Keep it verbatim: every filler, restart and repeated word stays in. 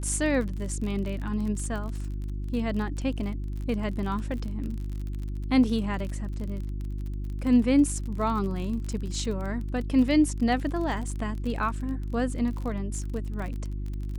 served this mandate on himself. He had not taken it, it had been offered to him, and he had accepted it. Convinced wrongly, to be sure, but convinced nevertheless that the offer was in accordance with right.